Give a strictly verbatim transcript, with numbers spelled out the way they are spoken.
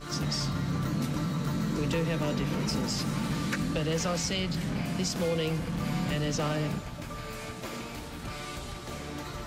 We do have our differences. But as I said this morning, and as I